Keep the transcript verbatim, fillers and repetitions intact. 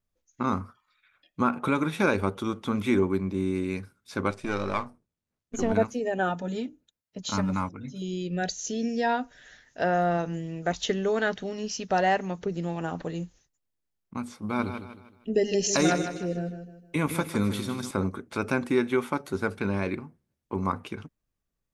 Ah, ma con la crociera hai fatto tutto un giro, quindi sei partita da là, più o Siamo meno? partiti da Napoli e ci Ah, da siamo Napoli? fatti Marsiglia, ehm, Barcellona, Tunisi, Palermo e poi di nuovo Napoli. Mazza, bello. E Bellissima la io, crociera. io infatti non ci sono mai stato, tra tanti viaggi che ho fatto sempre in aereo o in macchina.